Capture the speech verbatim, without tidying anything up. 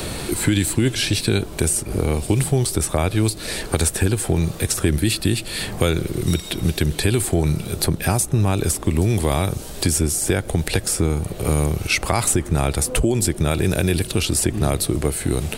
Für die frühe Geschichte des äh, Rundfunks, des Radios, war das Telefon extrem wichtig, weil mit, mit dem Telefon zum ersten Mal es gelungen war, dieses sehr komplexe äh, Sprachsignal, das Tonsignal in ein elektrisches Signal zu überführen.